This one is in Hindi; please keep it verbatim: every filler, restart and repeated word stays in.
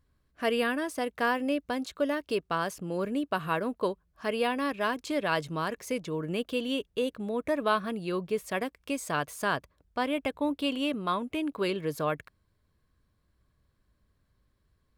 हरियाणा सरकार ने पंचकुला के पास मोरनी पहाड़ों को हरियाणा राज्य राजमार्ग से जोड़ने के लिए एक मोटर वाहन योग्य सड़क के साथ साथ पर्यटकों के लिए माउंटेन क्वेल रिसॉर्ट